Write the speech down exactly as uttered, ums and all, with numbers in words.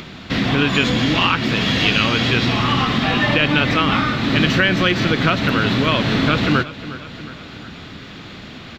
because it just locks it, you know, it's just dead nuts on. And it translates to the customer as well. The customer